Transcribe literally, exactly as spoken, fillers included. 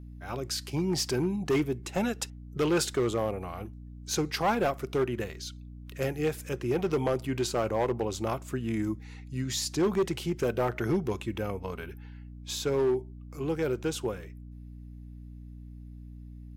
Alex Kingston, David Tennant, the list goes on and on. So try it out for thirty days. And if at the end of the month you decide Audible is not for you, you still get to keep that Doctor Who book you downloaded. So look at it this way.